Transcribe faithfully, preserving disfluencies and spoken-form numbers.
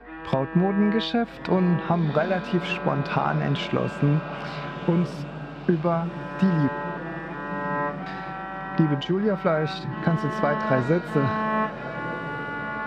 Brautmodengeschäft und haben relativ spontan entschlossen, uns über die Liebe. Liebe Julia, vielleicht kannst du zwei, drei Sätze